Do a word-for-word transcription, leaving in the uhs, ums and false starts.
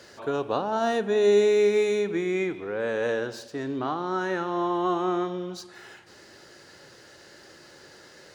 Goodbye, baby, rest in my arms.